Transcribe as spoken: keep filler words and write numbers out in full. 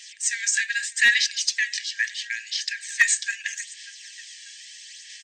Beziehungsweise das zähle ich nicht wirklich, weil ich will nicht fest anlegen.